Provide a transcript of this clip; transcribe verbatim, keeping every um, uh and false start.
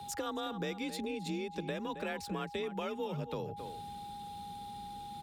અલાસ્કામાં બેગિચની જીત ડેમોક્રેટ્સ માટે બળવો હતો.